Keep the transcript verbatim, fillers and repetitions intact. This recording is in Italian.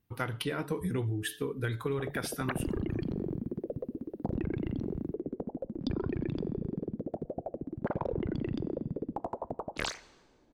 tarchiato e robusto, dal colore castano scuro.